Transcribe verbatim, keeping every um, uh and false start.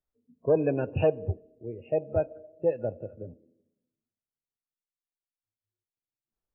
كل ما تحبه ويحبك تقدر تخدمه.